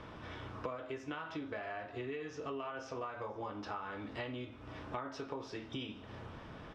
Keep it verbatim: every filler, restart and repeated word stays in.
But it's not too bad. It is a lot of saliva at one time, and you aren't supposed to eat